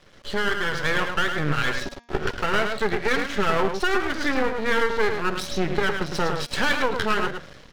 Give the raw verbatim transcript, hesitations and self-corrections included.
Curators are recognized. For us to the intro, servicing appears in episode title card